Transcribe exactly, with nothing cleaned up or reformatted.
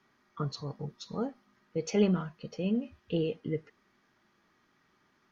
entre autres le télémarketing et le